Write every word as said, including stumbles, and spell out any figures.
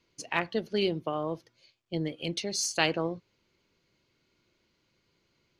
is actively involved in the interstitial